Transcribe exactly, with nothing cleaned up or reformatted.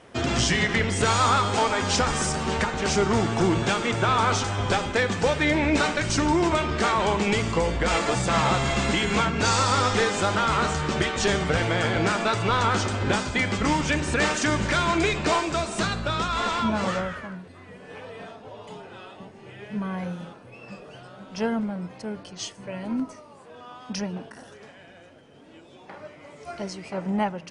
Živim za onaj čas kad ćeš ruku da mi daš, da te vodim, da te čuvam kao nikoga do sad. Ima nade za nas, bit će vremena da znaš, da ti pružim sreću kao nikom do sada. My German Turkish friend drink as you have never